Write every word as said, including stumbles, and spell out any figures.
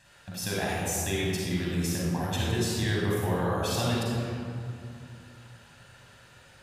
episode I had slated to be released in March of this year before our summit.